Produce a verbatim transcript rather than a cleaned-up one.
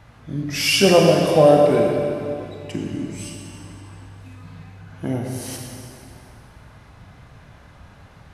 You shit on my carpet, dudes. Yes.